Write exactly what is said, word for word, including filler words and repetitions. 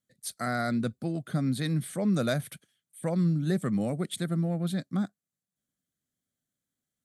and the ball comes in from the left from Livermore. Which Livermore was it, Matt?